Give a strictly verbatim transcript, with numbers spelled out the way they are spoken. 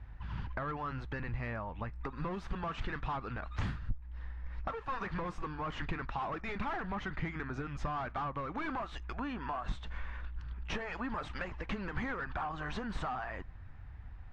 Everyone's been inhaled. Like, the most of the Mushroom Kingdom pop. No. That'd be fun, like, most of the Mushroom Kingdom pop. Like, the entire Mushroom Kingdom is inside Bowser. Like, we must, we must, we must make the kingdom here, and Bowser's inside.